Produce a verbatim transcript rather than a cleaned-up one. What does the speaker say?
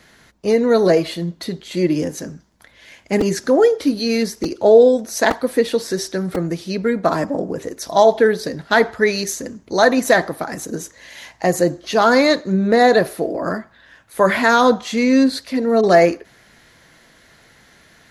in relation to Judaism. And he's going to use the old sacrificial system from the Hebrew Bible with its altars and high priests and bloody sacrifices as a giant metaphor for how Jews can relate